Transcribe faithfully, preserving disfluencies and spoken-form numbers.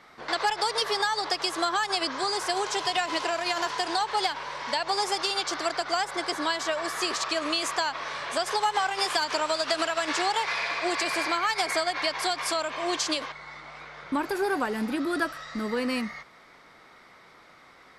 Напередодні фіналу такі змагання відбулися у чотирьох мікрорайонах Тернополя, де були задіяні четвертокласники з майже усіх шкіл міста. За словами організатора Володимира Ванчури, участь у змаганнях взяли п'ятсот сорок учнів. Марта Журавель, Андрій Будак. Новини.